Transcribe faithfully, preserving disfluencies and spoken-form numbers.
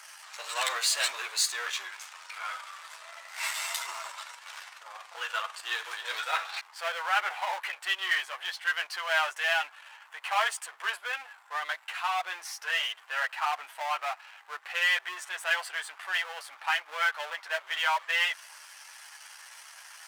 for the lower assembly of a steer tube. I'll leave that up to you. What do you do with that? So the rabbit hole continues. I've just driven two hours down the coast to Brisbane, where I'm at Carbon Steed. They're a carbon fibre repair business. They also do some pretty awesome paint work. I'll link to that video up there.